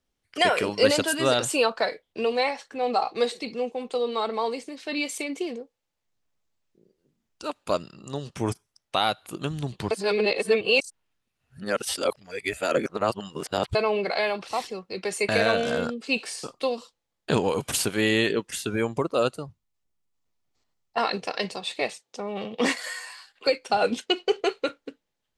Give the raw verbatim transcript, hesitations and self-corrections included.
porque Não, aquilo eu nem deixa de estou a dizer. estudar. Sim, ok, não é que não dá, mas tipo, num computador normal isso nem faria sentido. Opa, num portátil, mesmo num Mas a maneira- a minha portátil, será como é que isso era considerado um portátil? era um, gra- era um portátil. Eu pensei que era Ah, um fixo, torre. eu, eu percebi, eu percebi um portátil. Ah, então, então esquece. Então, coitado.